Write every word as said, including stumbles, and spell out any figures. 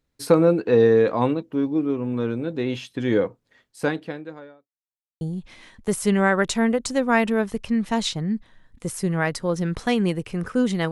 İnsanın, eee, anlık duygu durumlarını değiştiriyor. Sen kendi hayat The sooner I returned it to the writer of the confession, the sooner I told him plainly the conclusion I